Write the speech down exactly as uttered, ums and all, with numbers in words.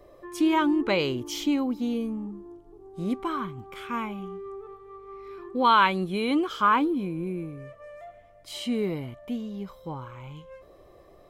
江北秋阴一半开，晚云寒雨却低怀。